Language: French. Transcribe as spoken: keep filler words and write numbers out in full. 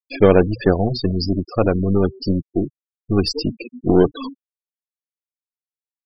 fera la différence et nous évitera la monoactivité, touristique ou autre.